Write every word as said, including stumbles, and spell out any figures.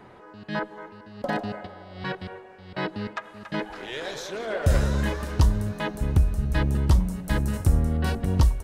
Yes, sir.